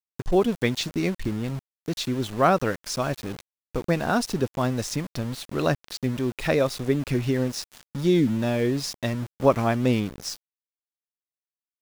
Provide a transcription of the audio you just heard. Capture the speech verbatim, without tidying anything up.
The porter ventured the opinion that she was rather excited, but when asked to define the symptoms, relapsed into a chaos of incoherence, "you knows," and "what I means."